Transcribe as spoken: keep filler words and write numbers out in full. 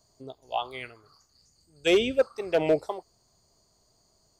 വാങ്ങണമേ. ദൈവത്തിൻ്റെ മുഖം